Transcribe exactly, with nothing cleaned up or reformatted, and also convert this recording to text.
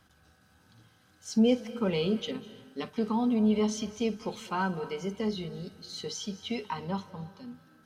Smith College, la plus grande université pour femmes des États-Unis, se situe à Northampton.